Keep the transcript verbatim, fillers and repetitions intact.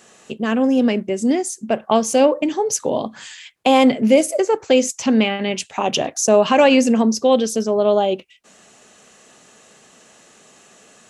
not only in my business, but also in homeschool. And this is a place to manage projects. So how do I use in homeschool? Just as a little like